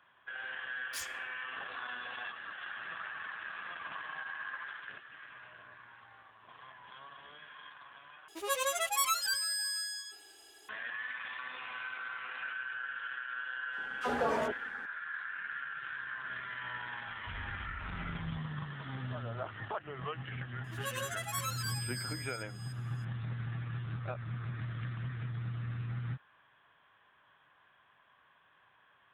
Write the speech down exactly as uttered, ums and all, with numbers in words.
Pas de vol que je me... J'ai cru que j'allais... Ah.